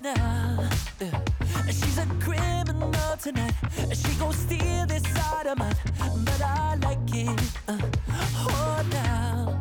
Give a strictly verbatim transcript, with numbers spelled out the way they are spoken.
now. She's a criminal tonight. She gon' steal this side of mine, but I like it. Uh, oh, now.